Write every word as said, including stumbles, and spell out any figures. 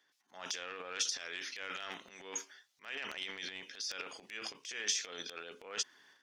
ماجرا رو براش تعریف کردم. اون گفت مریم اگه میدونی پسر خوبیه خب چه اشکالی داره باش